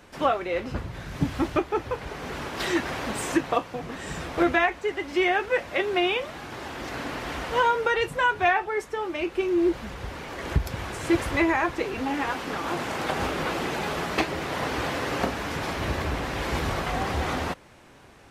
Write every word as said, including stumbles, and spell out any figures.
Exploded. So we're back to the gym in Maine, um, but it's not bad. We're still making six and a half to eight and a half knots.